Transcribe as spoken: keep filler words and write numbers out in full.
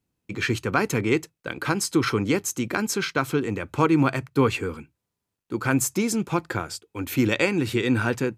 die Geschichte weitergeht, dann kannst du schon jetzt die ganze Staffel in der Podimo-App durchhören. Du kannst diesen Podcast und viele ähnliche Inhalte